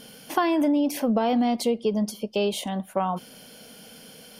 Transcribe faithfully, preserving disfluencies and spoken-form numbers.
Find the need for biometric identification from